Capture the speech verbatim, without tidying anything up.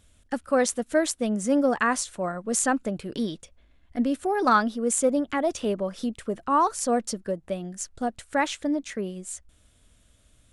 Of course, the first thing Zingle asked for was something to eat, and before long he was sitting at a table heaped with all sorts of good things plucked fresh from the trees.